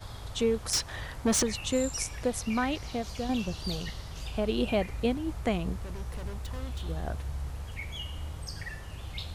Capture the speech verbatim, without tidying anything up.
Jukes, Missus Jukes, this might have done with me had he had anything that he could have told you of.